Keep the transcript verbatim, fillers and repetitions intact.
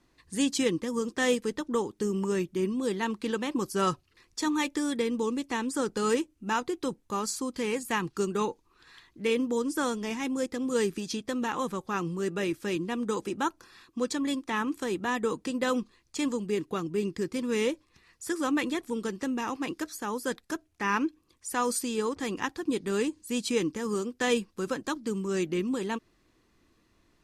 di chuyển theo hướng Tây với tốc độ từ mười đến mười lăm ki lô mét một giờ. Trong hai mươi tư đến bốn mươi tám giờ tới, bão tiếp tục có xu thế giảm cường độ. Đến bốn giờ ngày hai mươi tháng mười, vị trí tâm bão ở vào khoảng mười bảy phẩy năm độ Vĩ Bắc, một trăm lẻ tám phẩy ba độ Kinh Đông trên vùng biển Quảng Bình, Thừa Thiên Huế. Sức gió mạnh nhất vùng gần tâm bão mạnh cấp sáu, giật cấp tám, sau suy yếu thành áp thấp nhiệt đới, di chuyển theo hướng Tây với vận tốc từ mười đến mười lăm